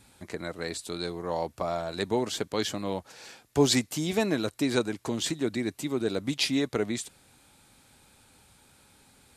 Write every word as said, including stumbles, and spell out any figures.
anche nel resto d'Europa. Le borse poi sono positive nell'attesa del consiglio direttivo della B C E previsto